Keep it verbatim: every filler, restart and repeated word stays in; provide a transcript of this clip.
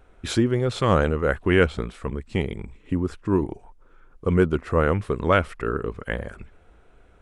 Receiving a sign of acquiescence from the king, he withdrew, amid the triumphant laughter of Anne.